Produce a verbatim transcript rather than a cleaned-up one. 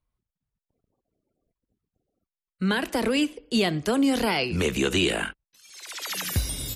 Marta Ruiz y Antonio Ray. Mediodía.